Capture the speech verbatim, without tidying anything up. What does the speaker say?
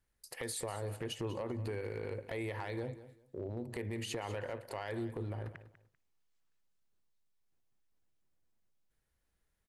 تحسه هيفرش له الأرض آه، أي حاجة، وممكن نمشي على رقبته عادي وكل حاجة.